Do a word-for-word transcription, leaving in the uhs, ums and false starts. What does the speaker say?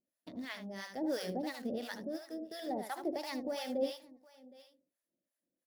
Chẳng hạn, à, cái người yêu cá nhân thì em vẫn cứ cứ cứ là sống theo cá nhân của em đi.